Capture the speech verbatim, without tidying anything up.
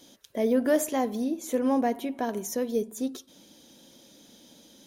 La Yougoslavie, seulement battue par les Soviétiques,